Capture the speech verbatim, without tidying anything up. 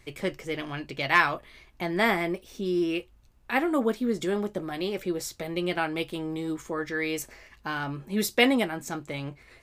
they could because they didn't want it to get out. And then he, I don't know what he was doing with the money, if he was spending it on making new forgeries. Um, he was spending it on something